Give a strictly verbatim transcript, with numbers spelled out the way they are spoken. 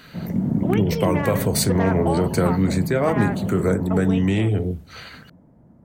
dont je parle pas forcément dans les interviews, et cetera, mais qui peuvent m'animer.